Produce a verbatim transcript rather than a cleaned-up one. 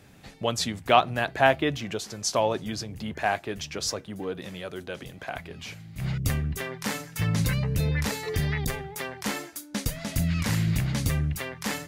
Once you've gotten that package, you just install it using dpackage, just like you would any other Debian package.